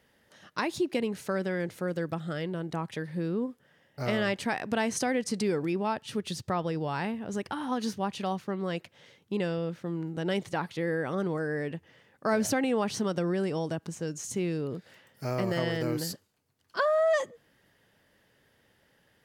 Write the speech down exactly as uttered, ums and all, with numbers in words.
I keep getting further and further behind on Doctor Who. Uh, and I try, but I started to do a rewatch, which is probably why I was like, oh, I'll just watch it all from like, you know, from the Ninth Doctor onward. Or I was yeah. starting to watch some of the really old episodes too. Oh, and then, how were those? Uh,